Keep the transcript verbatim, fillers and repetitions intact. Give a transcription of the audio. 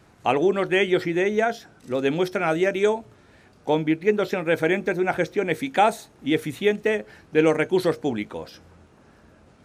Algunos de ellos y de ellas lo demuestran a diario, convirtiéndose en referentes de una gestión eficaz y eficiente de los recursos públicos.